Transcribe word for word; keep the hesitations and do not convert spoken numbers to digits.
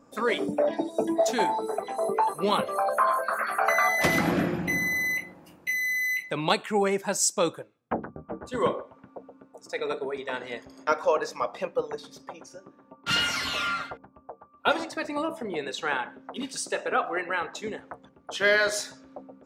three, two, one. The microwave has spoken. Zero. Let's take a look at what you done here. I call this my Pimpalicious pizza. I was expecting a lot from you in this round. You need to step it up. We're in round two now. Cheers.